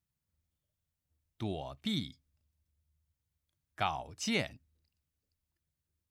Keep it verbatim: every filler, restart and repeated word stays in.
躲避，稿件。